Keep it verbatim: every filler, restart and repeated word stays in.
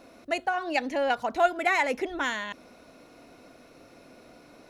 ไม่ต้องอย่างเธอขอโทษไม่ได้อะไรขึ้นมา